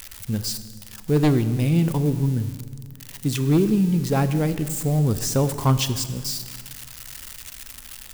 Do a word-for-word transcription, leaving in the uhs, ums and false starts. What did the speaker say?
whether in man or woman, is really an exaggerated form of self-consciousness.